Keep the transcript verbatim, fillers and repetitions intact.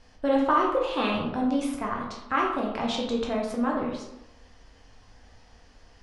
But if I could hang on die skatt, I think I should deter some others.